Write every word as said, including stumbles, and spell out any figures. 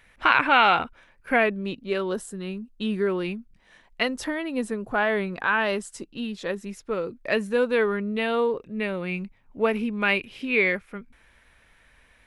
Ha ha! cried Mitya, listening eagerly, and turning his inquiring eyes to each as he spoke, as though there were no knowing what he might hear from